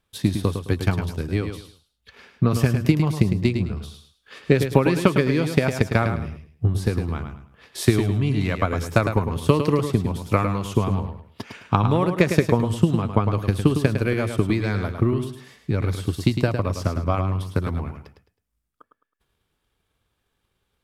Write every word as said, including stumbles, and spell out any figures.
si sospechamos de Dios. Nos sentimos indignos. Es por eso que Dios se hace carne, un ser humano. Se humilla para estar con nosotros y mostrarnos su amor. Amor que se consuma cuando Jesús entrega su vida en la cruz y resucita para salvarnos de la muerte.